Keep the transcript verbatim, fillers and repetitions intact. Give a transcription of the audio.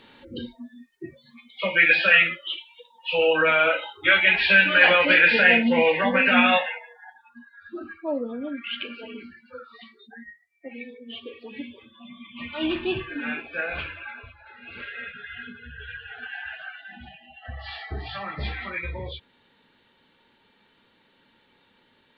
Probably the same for uh, Jurgensen, may well be the same for Rommedahl. And, uh, Science is putting the ball.